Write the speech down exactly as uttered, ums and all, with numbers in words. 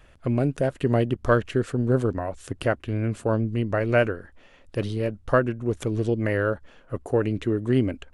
A month after my departure from Rivermouth, the captain informed me by letter that he had parted with the little mare according to agreement.